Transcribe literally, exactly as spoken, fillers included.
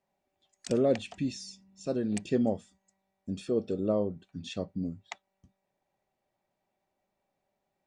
The large piece suddenly came off and felt a loud and sharp noise.